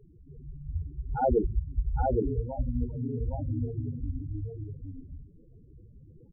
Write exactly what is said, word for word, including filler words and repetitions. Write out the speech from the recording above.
عادل عادل